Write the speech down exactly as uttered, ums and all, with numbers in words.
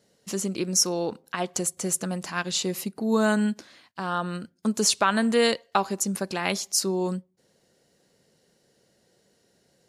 Das sind eben so alttestamentarische Figuren. Ähm, und das Spannende, auch jetzt im Vergleich zu